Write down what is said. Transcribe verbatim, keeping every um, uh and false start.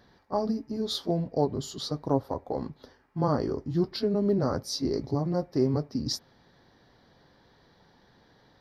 ali i u svom odnosu sa Krofakom. Majo, juče nominacije, glavna tema ti